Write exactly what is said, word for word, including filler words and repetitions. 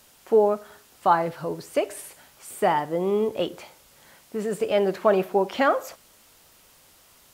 four, five, hold six, seven, eight. This is the end of twenty-four counts.